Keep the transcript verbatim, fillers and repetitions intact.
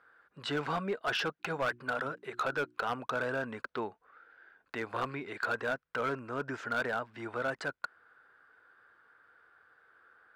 जेव्हा मी अशक्य वाटणारं एखादं काम करायला निघतो तेव्हा मी एखाद्या तळ न दिसणाऱ्या विवराच्या